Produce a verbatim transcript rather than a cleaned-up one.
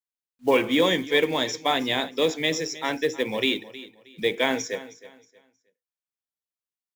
Volvió enfermo a España dos meses antes de morir, de cáncer.